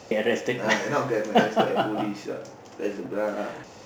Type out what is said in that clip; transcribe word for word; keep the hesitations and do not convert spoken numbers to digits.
uh not get arrested by police ah that's the grant ah